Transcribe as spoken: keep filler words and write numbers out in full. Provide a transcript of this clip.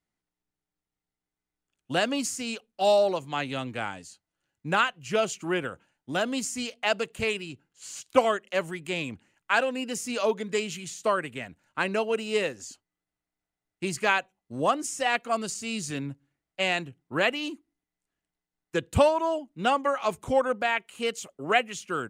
Let me see all of my young guys, not just Ritter. Let me see Ebiketie start every game. I don't need to see Ogundeji start again. I know what he is. He's got one sack on the season, and ready? The total number of quarterback hits registered